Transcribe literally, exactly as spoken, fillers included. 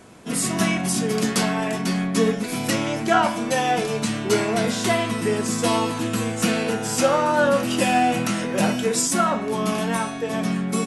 You sleep tonight, will you think of me? Will I shake this off, pretend it's all okay? Like there's someone out there